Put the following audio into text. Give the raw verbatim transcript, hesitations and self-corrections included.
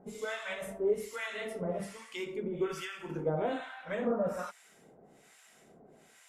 square minus a square x minus two k cube equals zero கொடுத்திருக்காங்க. என்ன பண்ணலாம்?